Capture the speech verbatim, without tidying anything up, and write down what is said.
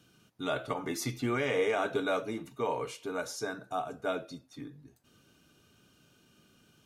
La tombe est située à de la rive gauche de la Seine à d'altitude.